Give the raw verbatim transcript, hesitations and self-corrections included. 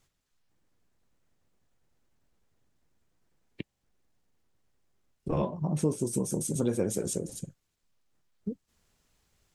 そう、そうそうそうそうそう、それそれそれそれそれ。